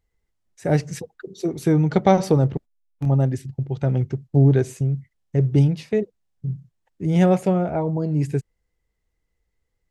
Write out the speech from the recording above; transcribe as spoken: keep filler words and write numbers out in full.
Você acha que você, nunca você nunca passou, né, por uma analista do comportamento pura, assim. É bem diferente. Em relação a a humanistas,